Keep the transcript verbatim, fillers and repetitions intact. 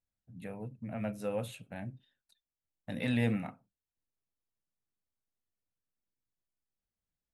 اتجوز ما ما اتزوجش، فاهم؟ يعني ايه اللي يمنع؟